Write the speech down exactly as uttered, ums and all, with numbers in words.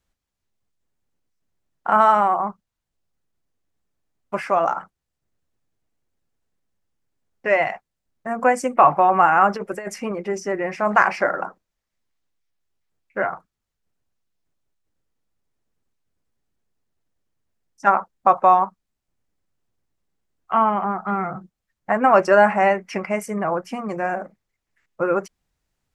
啊，不说了。对，嗯，关心宝宝嘛，然后就不再催你这些人生大事儿了。是啊，小宝宝。嗯嗯嗯。哎，那我觉得还挺开心的。我听你的，我我